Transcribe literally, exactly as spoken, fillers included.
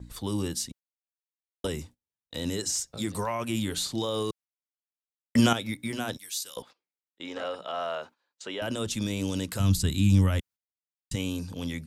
fluids, play, and it's okay. You're groggy, you're slow, you're not you're, you're not yourself, you know. Uh, so yeah, I know what you mean when it comes to eating right. When you're